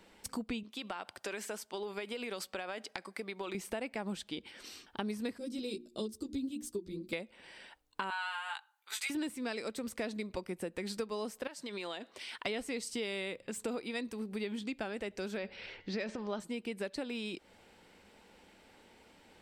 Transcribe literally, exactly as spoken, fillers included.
skupinky báb, ktoré sa spolu vedeli rozprávať, ako keby boli staré kamošky. A my sme chodili od skupinky k skupinke a vždy sme si mali o čom s každým pokecať, takže to bolo strašne milé. A ja si ešte z toho eventu budem vždy pamätať to, že, že ja som vlastne, keď začali